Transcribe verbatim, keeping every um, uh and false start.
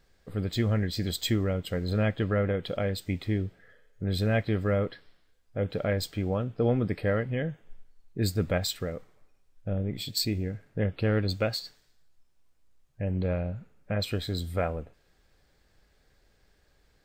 for the two hundred, see there's two routes, right? There's an active route out to I S P two, and there's an active route out to I S P one. The one with the caret here is the best route. Uh, I think you should see here. There, caret is best, and uh, asterisk is valid.